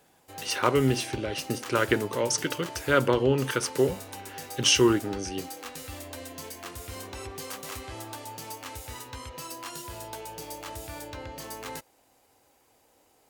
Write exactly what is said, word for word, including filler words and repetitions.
Ich habe mich vielleicht nicht klar genug ausgedrückt, Herr Baron Crespo. Entschuldigen Sie.